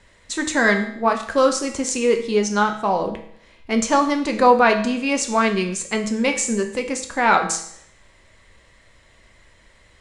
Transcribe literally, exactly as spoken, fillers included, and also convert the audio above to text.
his return, watch closely to see that he is not followed, and tell him to go by devious windings and to mix in the thickest crowds.